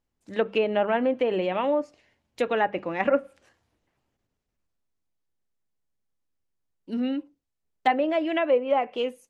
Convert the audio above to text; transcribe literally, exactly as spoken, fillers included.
lo que normalmente le llamamos chocolate con arroz. Ujú. También hay una bebida que es